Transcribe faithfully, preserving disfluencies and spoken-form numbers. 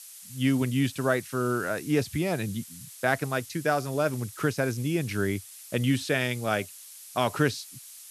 you when you used to write for uh, E S P N, and you, back in like two thousand eleven when Chris had his knee injury, and you saying like, "Oh, Chris,